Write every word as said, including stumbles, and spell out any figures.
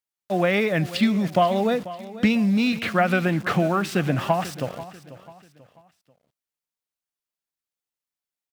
away and few who follow it, being meek rather than coercive and hostile.